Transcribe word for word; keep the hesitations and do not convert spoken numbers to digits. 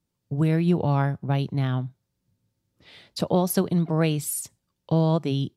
where you are right now, to also embrace all the